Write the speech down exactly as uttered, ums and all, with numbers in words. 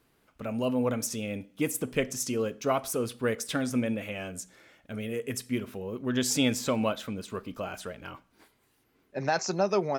but I'm loving what I'm seeing. Gets the pick to steal it, drops those bricks, turns them into hands. I mean, it's beautiful. We're just seeing so much from this rookie class right now. And that's another one